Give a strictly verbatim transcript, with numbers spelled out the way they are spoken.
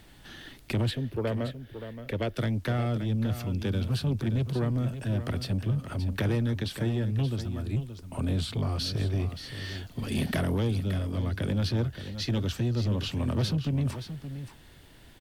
que va ser un programa que va trencar, diguem-ne, fronteres. Va ser el primer programa, eh, per exemple, amb cadena que es feia no des de Madrid, on és la sede, i encara ho és, de, de la cadena SER, sinó que es feia des de Barcelona. Va ser el primer